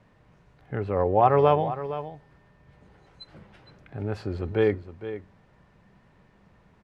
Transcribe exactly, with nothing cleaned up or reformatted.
Here's our water level. Water level. And this is a big, a big